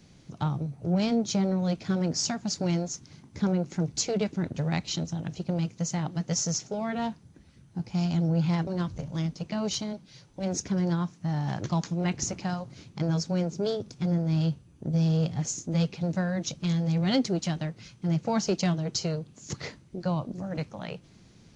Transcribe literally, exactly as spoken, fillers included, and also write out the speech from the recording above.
um, wind generally coming, surface winds coming from two different directions. I don't know if you can make this out, but this is Florida, okay, and we have coming off the Atlantic Ocean, winds coming off the Gulf of Mexico, and those winds meet, and then they they uh, they converge and they run into each other, and they force each other to go up vertically.